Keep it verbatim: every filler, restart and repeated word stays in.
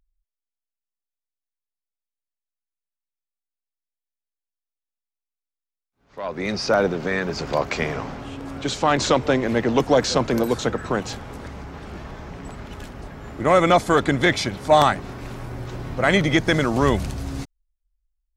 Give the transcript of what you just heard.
Well, the inside of the van is a volcano. Just find something and make it look like something that looks like a print. We don't have enough for a conviction, fine. But I need to get them in a room.